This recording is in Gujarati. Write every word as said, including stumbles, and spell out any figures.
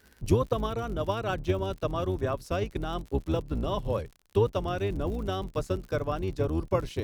જો તમારા નવા રાજ્યમાં તમારું વ્યાવસાયિક નામ ઉપલબ્ધ ન હોય, તો તમારે નવું નામ પસંદ કરવાની જરૂર પડશે.